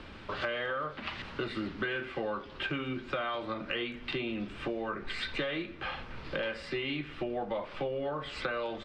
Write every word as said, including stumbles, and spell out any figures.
Hair. This is bid for two thousand eighteen Ford Escape S E four by four, sells